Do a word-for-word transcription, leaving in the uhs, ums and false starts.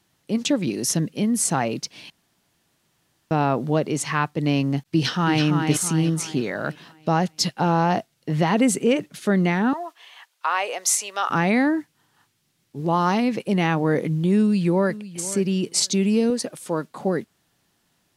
interviews, some insight uh, what is happening behind, behind the scenes behind, here. Behind. But uh, that is it for now. I am Seema Iyer, live in our New York, New York City studios for Court